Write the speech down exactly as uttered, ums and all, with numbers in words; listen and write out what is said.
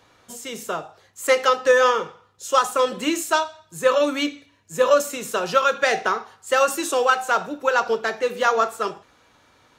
six cinquante et un soixante-dix zéro huit zéro six. Je répète, hein, c'est aussi son WhatsApp. Vous pouvez la contacter via WhatsApp.